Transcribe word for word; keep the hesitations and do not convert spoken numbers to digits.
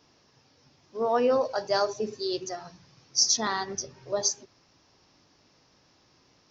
Royal Adelphi Theatre, Strand, West.